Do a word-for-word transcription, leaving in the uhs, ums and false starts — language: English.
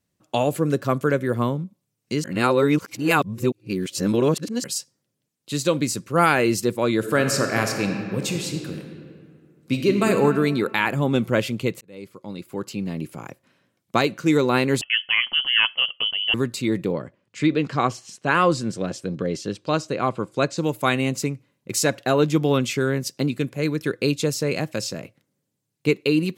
all from the comfort of your home, is now your symbol business. Just don't be surprised if all your friends start asking, what's your secret? Begin by ordering your at-home impression kit today for only fourteen ninety-five. Bite Clear liners delivered to your door. Treatment costs thousands less than braces, plus they offer flexible financing, accept eligible insurance, and you can pay with your H S A F S A. Get eighty